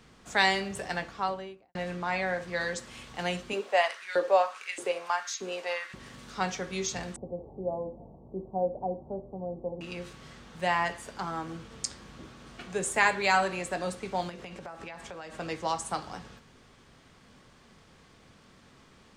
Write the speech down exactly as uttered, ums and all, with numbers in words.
friend and a colleague and an admirer of yours, and I think that your book is a much needed contribution to this field, because I personally believe that um, the sad reality is that most people only think about the afterlife when they've lost someone.